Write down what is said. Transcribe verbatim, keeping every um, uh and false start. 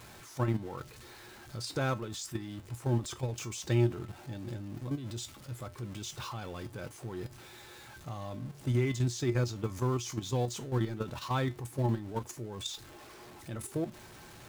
framework, establish the performance culture standard. And, and let me just, if I could just highlight that for you. Um, the agency has a diverse, results-oriented, high-performing workforce, and a for